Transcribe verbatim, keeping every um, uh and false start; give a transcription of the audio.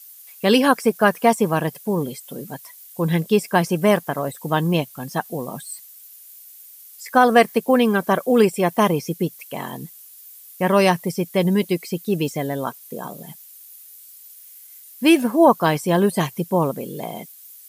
ja lihaksikkaat käsivarret pullistuivat, kun hän kiskaisi verta roiskuvan miekkansa ulos. Skalvertti kuningatar ulisi ja tärisi pitkään, ja rojahti sitten mytyksi kiviselle lattialle. Viv huokaisi ja lysähti polvilleen,